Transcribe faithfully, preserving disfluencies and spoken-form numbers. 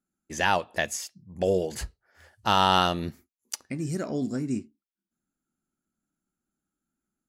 he's out. That's bold. Um, and he hit an old lady.